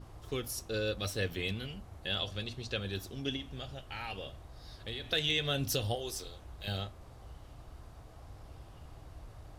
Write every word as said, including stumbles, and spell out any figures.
kurz äh, was erwähnen, ja, auch wenn ich mich damit jetzt unbeliebt mache, aber ich habe da hier jemanden zu Hause, ja.